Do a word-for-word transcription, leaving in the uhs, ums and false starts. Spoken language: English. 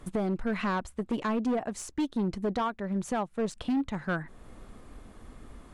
Then perhaps that the idea of speaking to the doctor himself first came to her.